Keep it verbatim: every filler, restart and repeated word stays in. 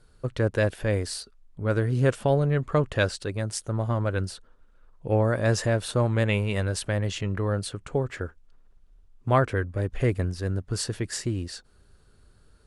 looked at that face, whether he had fallen in protest against the Mohammedans, or, as have so many, in a Spanish endurance of torture, martyred by pagans in the Pacific seas.